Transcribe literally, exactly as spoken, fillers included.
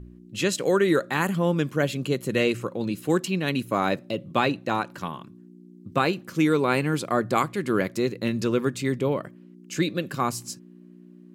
Just order your at-home impression kit today for only fourteen ninety-five at Byte dot com. Byte clear liners are doctor-directed and delivered to your door. Treatment costs